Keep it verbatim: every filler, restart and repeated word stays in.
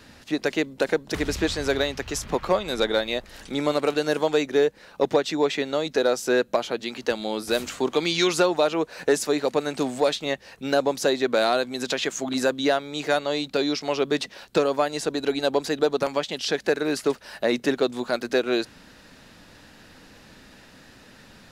Takie, takie, takie bezpieczne zagranie, takie spokojne zagranie, mimo naprawdę nerwowej gry opłaciło się. No i teraz Pasza dzięki temu z M cztery i już zauważył swoich oponentów właśnie na bombsite B, ale w międzyczasie Fugli zabija Micha, no i to już może być torowanie sobie drogi na bombsite B, bo tam właśnie trzech terrorystów i tylko dwóch antyterrorystów.